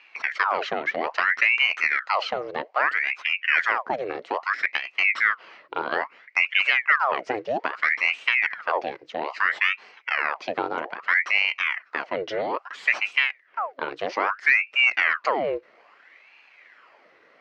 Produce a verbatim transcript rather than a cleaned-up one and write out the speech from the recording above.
小手是长在这个到手的脖子的前额上，快点的做是白线条，而感觉价格再低百分之三的百分点，就是说是呃提高到了百分之百分之四十三，啊，就是最低的重。